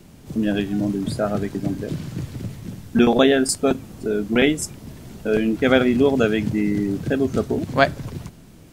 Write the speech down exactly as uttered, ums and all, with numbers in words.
premier régiment de hussards avec les Anglais. Le Royal Scot euh, Greys, euh, une cavalerie lourde avec des très beaux chapeaux. Ouais.